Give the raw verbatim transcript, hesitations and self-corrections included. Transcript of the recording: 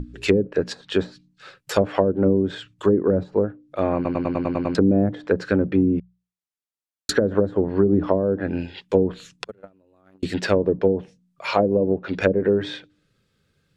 kid that's just tough, hard-nosed, great wrestler. Um, it's a match that's going to be, these guys wrestle really hard and both put it on the line. You can tell they're both high-level competitors.